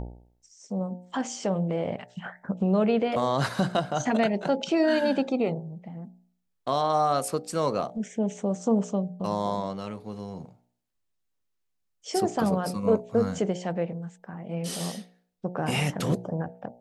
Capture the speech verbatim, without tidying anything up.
そのファッションでノリで喋ると急にできるようにみたいな。ああ、そっちの方が。そうそうそうそうそう。ああ、なるほど。しゅんさんは ど, どっちで喋りますか、はい、英語とか喋ってなったら。えー